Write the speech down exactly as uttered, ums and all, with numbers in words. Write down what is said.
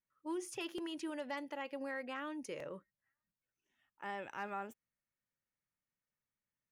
Who's taking me to an event that I can wear a gown to? I'm, I'm honestly